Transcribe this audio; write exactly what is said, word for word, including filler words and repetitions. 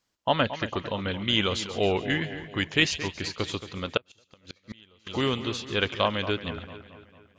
Ametlikult on meil Milos O Ü, kuid Facebookis kasutame täpsustamiseks Milos kujundus- ja reklaamitööd nime.